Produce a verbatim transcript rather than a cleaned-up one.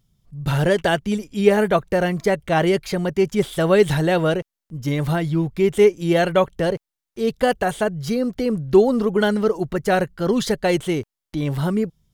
भारतातील ई.आर. डॉक्टरांच्या कार्यक्षमतेची सवय झाल्यावर जेव्हा यू.के.चे ई.आर. डॉक्टर एका तासात जेमतेम दोन रुग्णांवर उपचार करू शकायचे तेव्हा मी